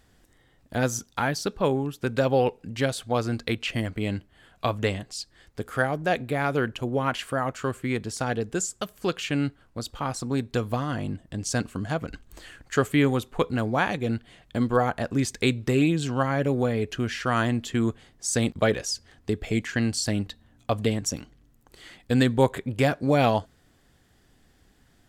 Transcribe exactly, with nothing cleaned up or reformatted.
As I suppose the devil just wasn't a champion of dance. The crowd that gathered to watch Frau Trophea decided this affliction was possibly divine and sent from heaven. Trophea was put in a wagon and brought at least a day's ride away to a shrine to Saint Vitus, the patron saint of dancing. In the book Get Well,